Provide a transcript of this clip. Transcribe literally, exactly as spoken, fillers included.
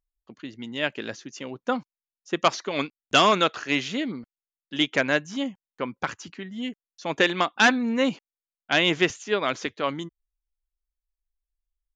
entreprise minière qu'elle la soutient autant, c'est parce que dans notre régime, les Canadiens, comme particuliers, sont tellement amenés à investir dans le secteur minier